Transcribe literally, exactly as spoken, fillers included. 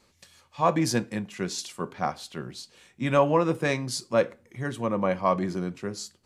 Hobbies and interests for pastors. You know, one of the things, like, here's one of my hobbies and interests.